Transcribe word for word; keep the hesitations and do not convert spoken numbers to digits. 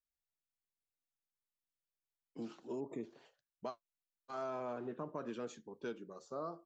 Ok. Bah, euh, n'étant pas déjà un supporter du Barça,